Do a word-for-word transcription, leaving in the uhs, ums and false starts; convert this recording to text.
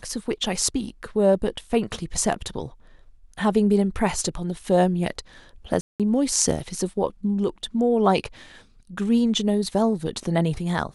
effects of which I speak were but faintly perceptible, having been impressed upon the firm yet pleasantly moist surface of what looked more like green Genoese velvet than anything else.